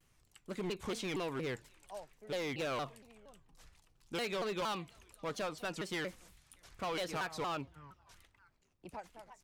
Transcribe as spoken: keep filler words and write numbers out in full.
Look at me pushing him over here. Oh, there you go. There you go. There you go. Um, watch out, Spencer is here. Probably has hacks on. He parked, parked.